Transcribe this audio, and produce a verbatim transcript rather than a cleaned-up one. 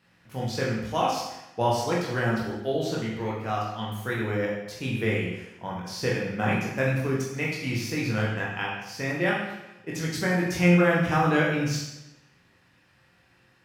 from seven plus, while select rounds will also be broadcast on free-to-air T V on seven mate. That includes next year's season opener at Sandown. It's an expanded ten round calendar in